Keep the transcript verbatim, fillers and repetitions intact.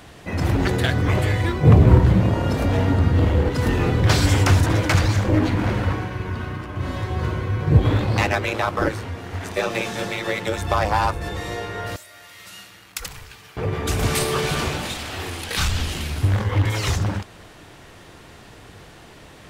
Attack me, Jacob. Enemy numbers still need to be reduced by half.